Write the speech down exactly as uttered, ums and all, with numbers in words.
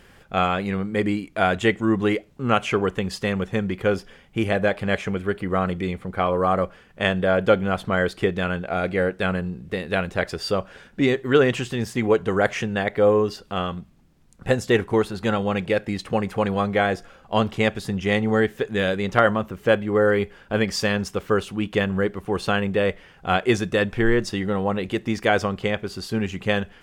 Uh, you know, maybe uh, Jake Rubley, I'm not sure where things stand with him because he had that connection with Ricky Ronnie being from Colorado, and uh, Doug Nussmeier's kid down in uh, Garrett down in down in Texas. So be really interesting to see what direction that goes. Um, Penn State, of course, is going to want to get these twenty twenty-one guys on campus in January. The, the entire month of February, I think, sans the first weekend right before signing day, uh, is a dead period. So you're going to want to get these guys on campus as soon as you can.